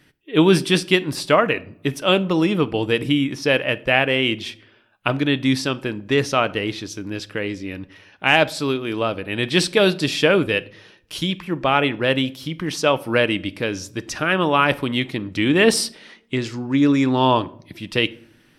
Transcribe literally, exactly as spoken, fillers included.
it was just getting started. It's unbelievable that he said at that age, I'm going to do something this audacious and this crazy. And I absolutely love it. And it just goes to show that keep your body ready, keep yourself ready, because the time of life when you can do this is really long if you take